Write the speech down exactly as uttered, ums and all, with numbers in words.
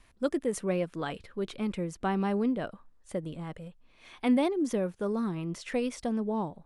"Look at this ray of light which enters by my window," said the abbé, "and then observe the lines traced on the wall.